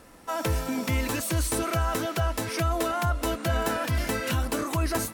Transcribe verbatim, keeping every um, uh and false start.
Белгісіз сұрағы да жауабы да тағдыр ғой жас